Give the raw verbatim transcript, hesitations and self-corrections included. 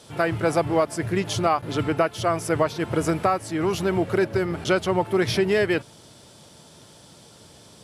Ta impreza była cykliczna, żeby dać szansę właśnie prezentacji, różnym ukrytym rzeczom, o których się nie wie.